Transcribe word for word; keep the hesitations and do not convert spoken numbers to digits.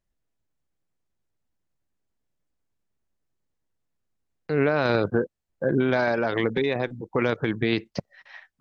لا لا، الأغلبية هي باكلها في البيت.